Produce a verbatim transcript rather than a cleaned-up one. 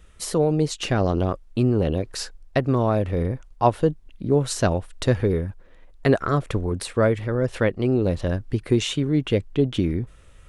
Saw Miss Challoner in Lenox, admired her, offered yourself to her, and afterwards wrote her a threatening letter because she rejected you?